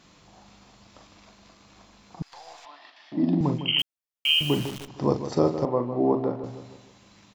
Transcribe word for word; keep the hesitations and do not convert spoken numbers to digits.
фильмы двадцатого года